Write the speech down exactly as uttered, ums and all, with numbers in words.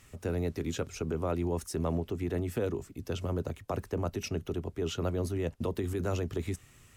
Na terenie Tylicza przebywali łowcy mamutów i reniferów i też mamy taki park tematyczny, który po pierwsze nawiązuje do tych wydarzeń prehistorycznych,